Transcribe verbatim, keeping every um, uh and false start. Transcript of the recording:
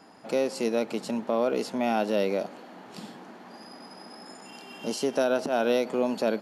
के सीधा kitchen power इसमें आ जाएगा। इसी तरह से हर एक रूम सर्किट